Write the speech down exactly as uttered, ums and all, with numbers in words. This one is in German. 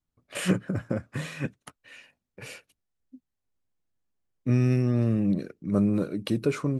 Hm, man geht da schon